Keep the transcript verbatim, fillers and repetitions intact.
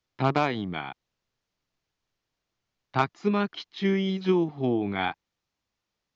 ただいま。竜巻注意情報が